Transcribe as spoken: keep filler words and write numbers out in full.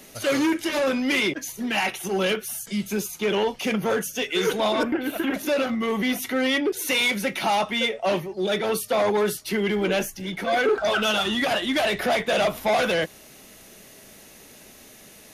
So you telling me smacks lips, eats a Skittle, converts to Islam, shoots at a movie screen, saves a copy of Lego Star Wars two to an S D card? Oh no no, you gotta you gotta crack that up farther.